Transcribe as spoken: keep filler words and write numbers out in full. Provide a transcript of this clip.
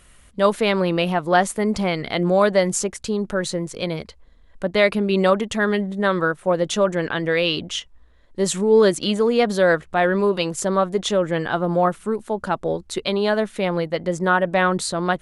No family may have less than ten and more than sixteen persons in it, but there can be no determined number for the children under age. This rule is easily observed by removing some of the children of a more fruitful couple to any other family that does not abound so much